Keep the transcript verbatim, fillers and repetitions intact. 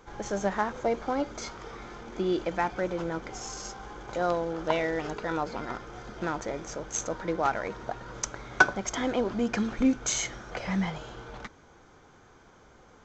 This is a halfway point. The evaporated milk is still there and the caramels are not melted, so it's still pretty watery, but next time it will be complete caramelly.